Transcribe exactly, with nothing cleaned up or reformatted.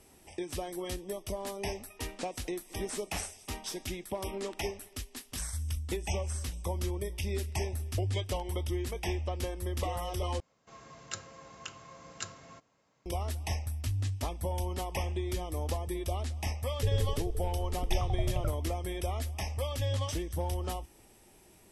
It's like when you're calling, cause if you sucks, she keep on looking. It's just communicating. Hook me tongue between my teeth and then me ball out. That and pound a bandy and nobody that. Two pound a glammy and no glammy that. Three pound a